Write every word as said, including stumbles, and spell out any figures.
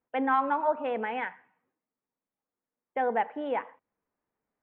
เป็นน้องน้องโอเคไหมอ่ะเจอแบบพี่อ่ะ